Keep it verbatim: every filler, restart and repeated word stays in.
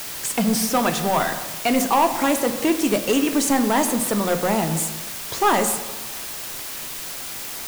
and so much more. And it's all priced at fifty to eighty percent less than similar brands. Plus,